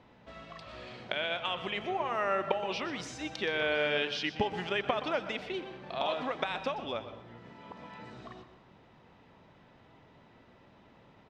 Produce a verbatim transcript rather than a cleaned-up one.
Euh, en voulez-vous un bon jeu ici que j'ai pas vu venir partout dans le défi? Uh, Odd Battle.